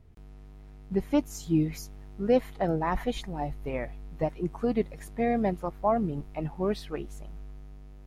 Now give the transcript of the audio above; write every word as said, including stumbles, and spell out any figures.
The Fitzhughs lived a lavish life there that included experimental farming and horse racing.